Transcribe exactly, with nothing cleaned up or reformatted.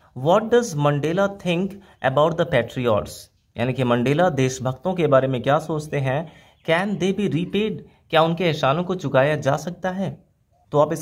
What does Mandela think about the patriots, यानी कि Mandela देशभक्तों के बारे में क्या सोचते हैं। कैन दे बी रीपेड, क्या उनके एहसानों को चुकाया जा सकता है। तो आप